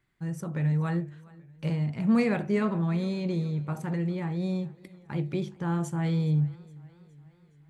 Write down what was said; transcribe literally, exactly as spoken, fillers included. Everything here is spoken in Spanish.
de eso, pero igual eh, es muy divertido como ir y pasar el día ahí. Hay pistas, hay